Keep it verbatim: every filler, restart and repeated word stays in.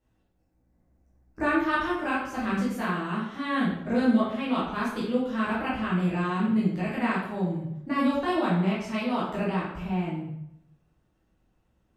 ร้านค้าภาครัฐสถานศึกษาห้างเริ่มงดให้หลอดพลาสติกลูกค้ารับประทานในร้านหนึ่งกรกฎาคมนายกไต้หวันแนะใช้หลอดกระดาษแทน